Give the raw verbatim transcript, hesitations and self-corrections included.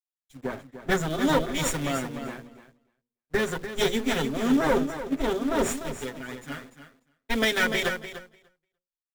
You got, you got, there's a little peace of mind. You got. There's a, yeah, you get a little, you get a little sleep at night time. It may not be the